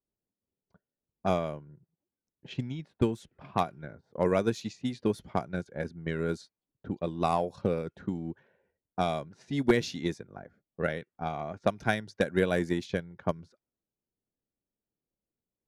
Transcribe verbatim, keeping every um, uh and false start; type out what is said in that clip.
Um, she needs those partners, or rather, she sees those partners as mirrors to allow her to um, see where she is in life, right? Uh, sometimes that realization comes